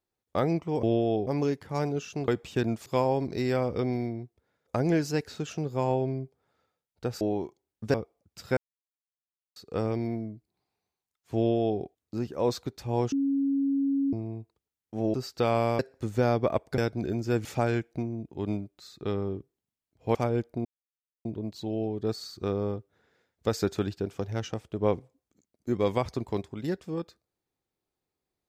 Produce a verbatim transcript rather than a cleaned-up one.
angloamerikanischen Raum, eher im angelsächsischen Raum, das so ähm, wo sich ausgetauscht, wo es da Wettbewerbe abgehalten in Falten und äh, Falten und so, das äh, was natürlich dann von Herrschaften über, überwacht und kontrolliert wird.